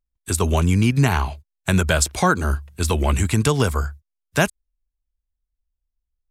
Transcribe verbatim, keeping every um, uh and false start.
is the one you need now, and the best partner is the one who can deliver. That's